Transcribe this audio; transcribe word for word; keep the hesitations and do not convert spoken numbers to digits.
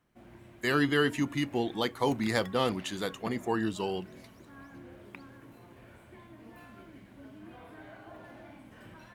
very, very few people like Kobe have done, which is at twenty-four years old.